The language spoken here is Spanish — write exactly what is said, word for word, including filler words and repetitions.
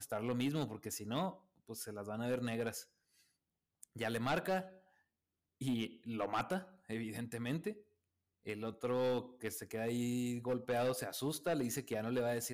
estar lo mismo, porque si no, pues se las van a ver negras. Ya le marca y lo mata, evidentemente. El otro que se queda ahí golpeado se asusta, le dice que ya no le va a decir